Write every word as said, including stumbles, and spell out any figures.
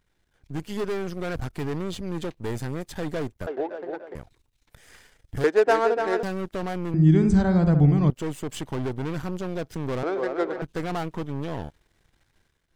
느끼게 되는 순간에 받게 되는 심리적 내상의 차이가 있다. 배제당하는 대상을 떠맡는 일은 살아가다 보면 어쩔 수 없이 걸려드는 함정 같은 거라는 생각을 할 때가 많거든요.